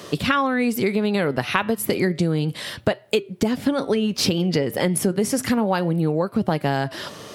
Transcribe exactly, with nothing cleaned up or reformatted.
the calories that you're giving it or the habits that you're doing, but it definitely changes. And so this is kind of why when you work with like a